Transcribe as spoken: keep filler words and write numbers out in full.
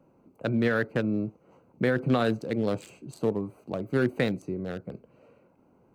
American, Americanized English, sort of like very fancy American.